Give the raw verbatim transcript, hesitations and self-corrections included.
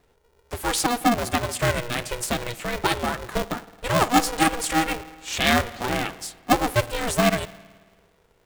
The first cell phone was demonstrated in nineteen seventy-three by Martin Cooper. You know what wasn't demonstrated? Shared plans. Over fifty years later,